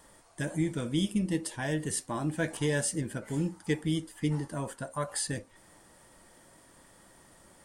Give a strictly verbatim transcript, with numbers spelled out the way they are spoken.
Der überwiegende Teil des Bahnverkehrs im Verbundgebiet findet auf der Achse